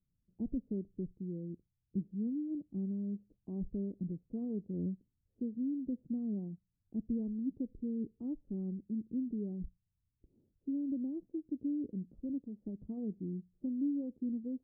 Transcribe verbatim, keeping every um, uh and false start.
Episode fifty-eight. Jungian analyst, author, and astrologer Shireen Bismaya at the Amrita Puri Ashram in India. She earned a master's degree in clinical psychology from New York University.